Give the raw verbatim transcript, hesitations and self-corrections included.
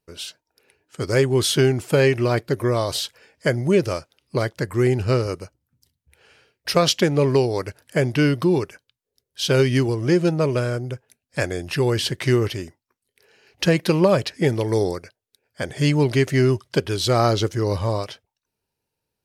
for they will soon fade like the grass, and wither like the green herb. Trust in the Lord, and do good, so you will live in the land and enjoy security. Take delight in the Lord, and he will give you the desires of your heart.